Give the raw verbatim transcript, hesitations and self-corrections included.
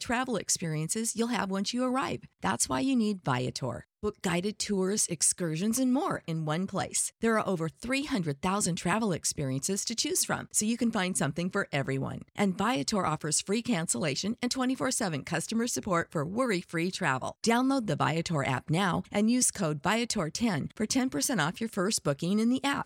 travel experiences you'll have once you arrive. That's why you need Viator. Book guided tours, excursions, and more in one place. There are over three hundred thousand travel experiences to choose from, so you can find something for everyone. And Viator offers free cancellation and twenty-four seven customer support for worry-free travel. Download the Viator app now and use code Viator ten for ten percent off your first booking in the app.